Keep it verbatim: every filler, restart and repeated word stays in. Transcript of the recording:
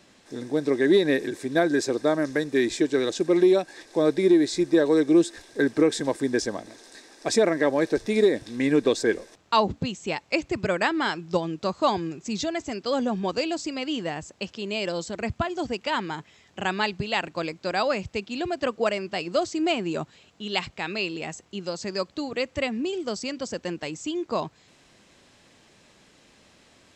el encuentro que viene, el final del certamen veinte dieciocho de la Superliga, cuando Tigre visite a Godoy Cruz el próximo fin de semana. Así arrancamos. Esto es Tigre, minuto cero. Auspicia este programa Donto Home, sillones en todos los modelos y medidas, esquineros, respaldos de cama, Ramal Pilar, Colectora Oeste, kilómetro cuarenta y dos y medio, y Las Camelias, y doce de octubre, tres mil doscientos setenta y cinco.